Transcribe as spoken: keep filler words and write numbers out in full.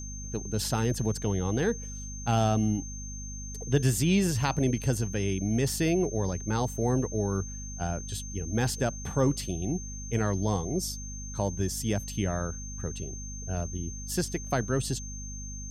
the, the science of what's going on there. Um, the disease is happening because of a missing or like malformed or uh, just you know messed up protein in our lungs called the C F T R protein, uh, the cystic fibrosis